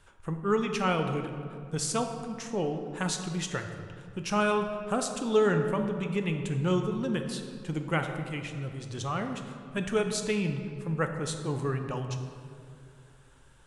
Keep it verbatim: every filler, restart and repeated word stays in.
From early childhood, the self-control has to be strengthened. The child has to learn from the beginning to know the limits to the gratification of his desires and to abstain from reckless overindulgence.